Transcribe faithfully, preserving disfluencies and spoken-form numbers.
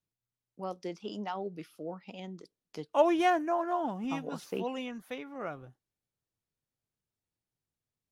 Well, did he know beforehand? That, oh, yeah. No, no. He oh, was fully in favor of it.